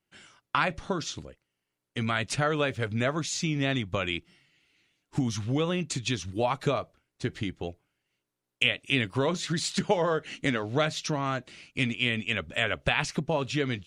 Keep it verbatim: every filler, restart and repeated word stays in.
I personally, in my entire life, have never seen anybody who's willing to just walk up to people at, in a grocery store, in a restaurant, in in, in a, at a basketball gym, and